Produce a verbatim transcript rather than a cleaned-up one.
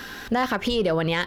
ได้ค่ะพี่เดี๋ยววันนี้